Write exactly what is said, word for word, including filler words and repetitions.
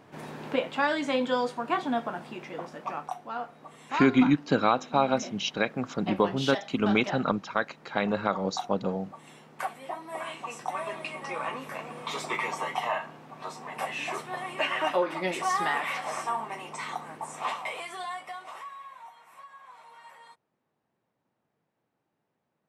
But yeah, Charlie's Angels, we're catching up on a few trailers that dropped. Wow. Für geübte Radfahrer sind Strecken von über hundert Kilometern am Tag keine Herausforderung. Oh, you're gonna get smacked. So many talents.